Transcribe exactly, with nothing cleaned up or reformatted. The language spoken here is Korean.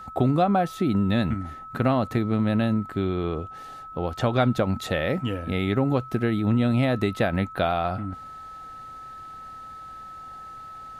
공감할 수 있는 음. 그런 어떻게 보면은 그 어, 저감 정책 예. 예, 이런 것들을 운영해야 되지 않을까. 음.